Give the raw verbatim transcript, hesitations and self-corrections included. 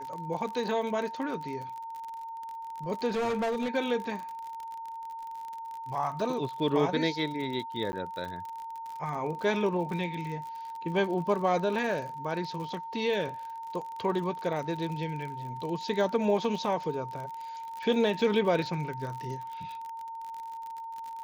बहुत तेज हवा में बारिश थोड़ी होती है, बहुत तेज हवा में बादल निकल लेते हैं। बादल उसको रोकने के लिए ये किया जाता है। हाँ वो कह लो रोकने के लिए कि भाई ऊपर बादल है, बारिश हो सकती है, तो थोड़ी बहुत करा दे रिमझिम रिमझिम, तो उससे क्या होता है मौसम साफ हो जाता है, फिर नेचुरली बारिश होने लग जाती है।